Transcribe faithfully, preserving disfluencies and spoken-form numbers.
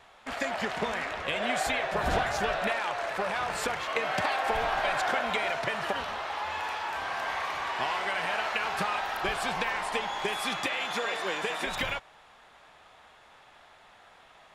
You think you're playing. And you see a perplexed look now for how such impactful offense couldn't gain a pinfall. Oh, gonna head up now top. This is nasty. This is dangerous. Wait, this is gonna...